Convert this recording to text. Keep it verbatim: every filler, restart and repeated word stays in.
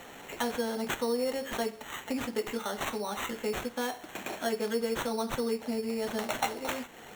as an exfoliator, because I think it's a bit too harsh to wash your face with that, like every day, so once a week maybe as an exfoliator.